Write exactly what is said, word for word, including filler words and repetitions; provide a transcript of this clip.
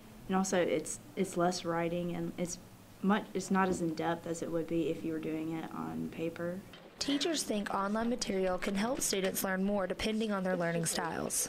And also, it's it's less writing, and it's much it's not as in depth as it would be if you were doing it on paper. Teachers think online material can help students learn more depending on their learning styles.